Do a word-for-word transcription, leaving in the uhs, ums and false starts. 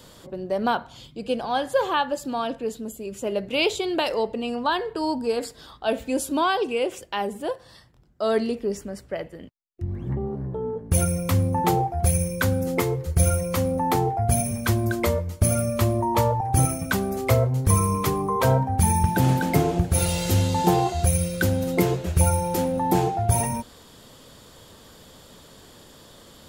open them up. You can also have a small Christmas Eve celebration by opening one, two gifts or a few small gifts as the early Christmas present.